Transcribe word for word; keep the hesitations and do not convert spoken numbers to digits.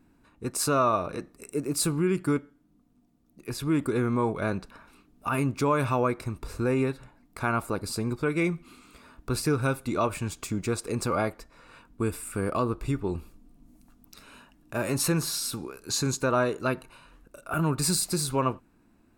It's uh, it, it it's a really good, it's a really good M M O, and I enjoy how I can play it kind of like a single player game, but still have the options to just interact with uh, other people. Uh, and since since that I like, I don't know, this is this is one of